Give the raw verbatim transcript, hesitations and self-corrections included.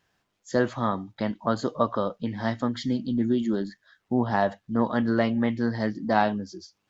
Self-harm can also occur in high-functioning individuals who have no underlying mental health diagnosis.